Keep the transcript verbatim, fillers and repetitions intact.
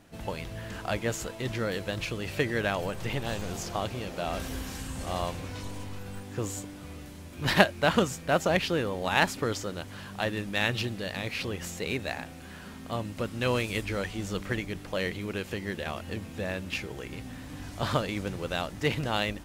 point. I guess Idra eventually figured out what Day nine was talking about, um, because that that was that's actually the last person I'd imagine to actually say that. Um, but knowing Idra, he's a pretty good player. He would have figured out eventually, uh, even without Day nine